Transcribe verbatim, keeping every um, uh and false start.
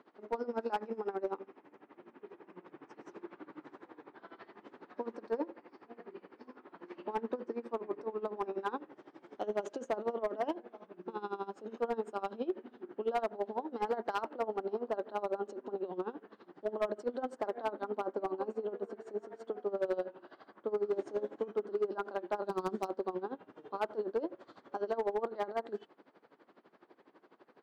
எப்போதும் மாதிரி லாகின் பண்ண வேண்டியதான். கொடுத்துட்டு ஒன் டூ த்ரீ ஃபோர் கொடுத்து உள்ளே போனீங்கன்னா அது ஃபஸ்ட்டு சர்வரோட சின்க்ரோனைஸ் ஆகி உள்ளார போகும். மேலே டாப்பில் உங்கள் நேம் கரெக்டாக வருதான்னு செக் பண்ணிக்கோங்க. உங்களோட சில்ட்ரன்ஸ் கரெக்டாக இருக்கான்னு பார்த்துக்கோங்க. Zero to six six to two two years two to three இதெல்லாம் கரெக்டாக இருக்காங்களான்னு பார்த்துக்கோங்க. பார்த்துக்கிட்டு அதில் ஒவ்வொரு இடத்துல கிளிக்